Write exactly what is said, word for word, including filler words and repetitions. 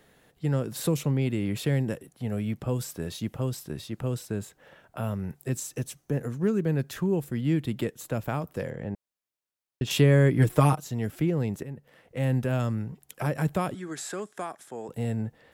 you know, social media, you're sharing that, you know, you post this, you post this, you post this. Um, it's it's been really been a tool for you to get stuff out there and to share your thoughts and your feelings. And and um, I, I thought you were so thoughtful in